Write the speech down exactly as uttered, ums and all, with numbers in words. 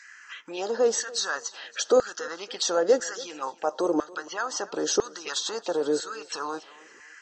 Нельга і саджаць. Што гэта, вялікі чалавек загінуў, па турмах падзяўся, прыйшоў ды яшчэ тэрарызуе цэлую